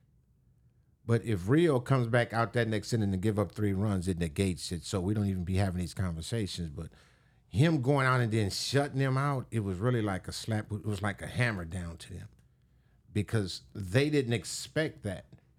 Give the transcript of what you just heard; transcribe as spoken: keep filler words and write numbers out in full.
But if Rio comes back out that next inning and give up three runs, it negates it. So we don't even be having these conversations. But him going out and then shutting them out, it was really like a slap. It was like a hammer down to them because they didn't expect that.